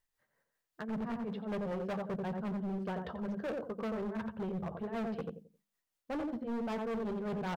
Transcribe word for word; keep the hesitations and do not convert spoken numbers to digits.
And the package holidays offered by companies like Thomas Cook were growing rapidly in popularity. One of the things I really enjoyed about